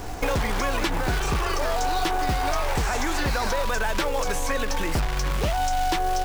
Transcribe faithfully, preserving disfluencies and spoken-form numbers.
I usually don't bet, but I don't want the ceiling, please.